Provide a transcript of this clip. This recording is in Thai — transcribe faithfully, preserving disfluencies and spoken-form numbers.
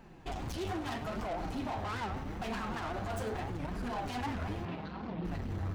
ที่ทำงานก่อนๆที่บอกว่าไปทำหนาวแล้วก็เจอแบบนี้คือเราแก้ปัญหายังไงคะผม